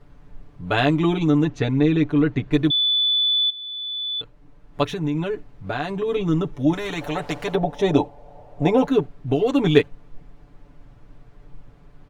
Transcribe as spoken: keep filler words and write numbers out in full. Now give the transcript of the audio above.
ബാംഗ്ലൂരിൽ നിന്ന് ചെന്നൈയിലേക്കുള്ള ടിക്കറ്റ്, പക്ഷെ നിങ്ങൾ ബാംഗ്ലൂരിൽ നിന്ന് പൂനെയിലേക്കുള്ള ടിക്കറ്റ് ബുക്ക് ചെയ്തു. നിങ്ങൾക്ക് ബോധമില്ലേ?